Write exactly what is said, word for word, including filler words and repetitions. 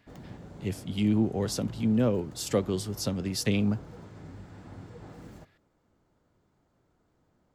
If you or somebody you know struggles with some of these same